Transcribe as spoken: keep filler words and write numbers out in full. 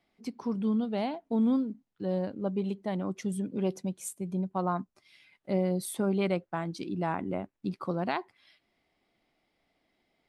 kurduğunu ve onunla birlikte hani o çözüm üretmek istediğini falan e, söyleyerek bence ilerle ilk olarak.